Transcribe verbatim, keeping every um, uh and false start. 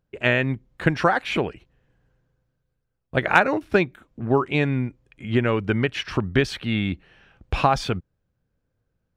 and contractually. Like, I don't think we're in, you know, the Mitch Trubisky possibility